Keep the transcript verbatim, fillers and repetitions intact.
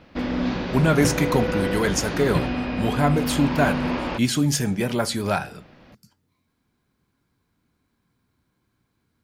Una vez que concluyó el saqueo, Muhammad Sultán hizo incendiar la ciudad.